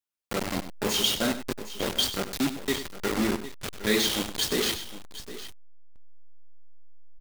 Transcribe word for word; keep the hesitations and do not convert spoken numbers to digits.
was suspended for strategic review, race contestation.